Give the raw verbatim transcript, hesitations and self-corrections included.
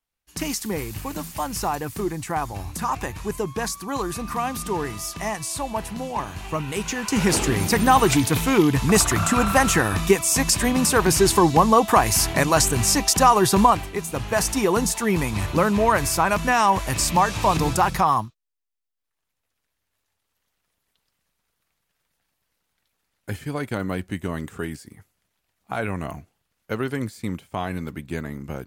Tastemade for the fun side of food and travel. Topic with the best thrillers and crime stories. And so much more. From nature to history, technology to food, mystery to adventure. Get six streaming services for one low price and less than six dollars a month. It's the best deal in streaming. Learn more and sign up now at smart bundle dot com. I feel like I might be going crazy. I don't know. Everything seemed fine in the beginning, but